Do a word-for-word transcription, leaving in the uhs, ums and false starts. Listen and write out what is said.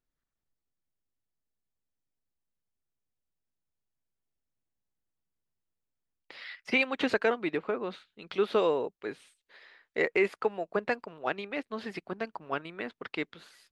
Sí, muchos sacaron videojuegos, incluso pues e- es como cuentan como animes, no sé si cuentan como animes porque pues